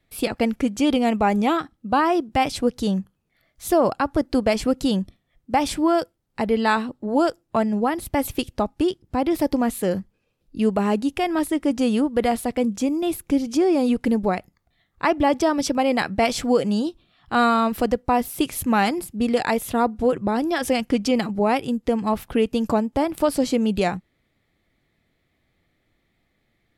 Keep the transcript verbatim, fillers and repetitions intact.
Siapkan kerja dengan banyak by batch working. So, apa tu batch working? Batch work adalah work on one specific topic pada satu masa. You bahagikan masa kerja you berdasarkan jenis kerja yang you kena buat. I belajar macam mana nak batch work ni um, for the past six months bila I serabut banyak sangat kerja nak buat in term of creating content for social media.